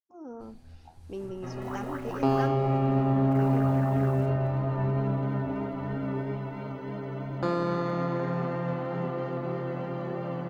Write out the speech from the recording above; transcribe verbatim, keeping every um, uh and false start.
Ờ, mình mình xuống tắm thấy thích lắm.